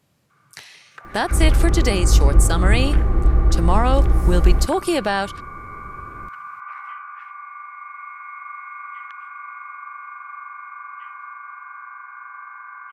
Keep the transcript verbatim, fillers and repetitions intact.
That's it for today's short summary. Tomorrow we'll be talking about